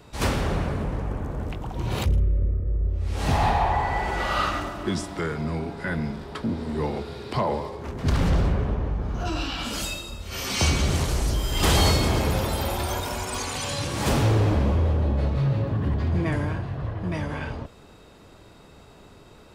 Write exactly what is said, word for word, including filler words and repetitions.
Is there no end to your power? Mirror, mirror.